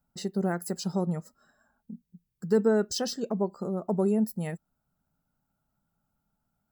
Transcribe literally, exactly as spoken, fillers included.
się tu reakcja przechodniów. Gdyby przeszli obok obojętnie,